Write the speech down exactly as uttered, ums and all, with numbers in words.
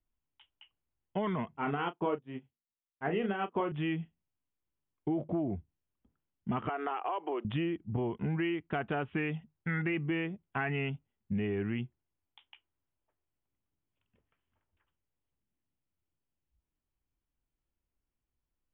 Unu a na-akọ ji? Anyị na-akọ ji ukwuu maka na ọ bụ ji bụ nri kachasị ndị be anyị na-eri.